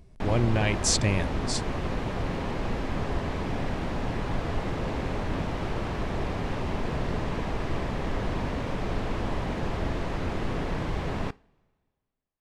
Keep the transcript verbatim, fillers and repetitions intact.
One night stands.